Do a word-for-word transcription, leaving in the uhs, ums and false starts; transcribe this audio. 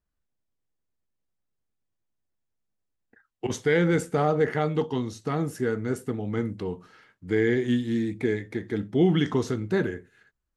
Usted está dejando constancia en este momento de, y, y que, que- que el público se entere